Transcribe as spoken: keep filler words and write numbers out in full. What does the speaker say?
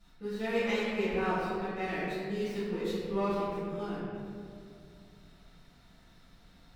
He was very angry at us for my marriage, news of which had brought him from home.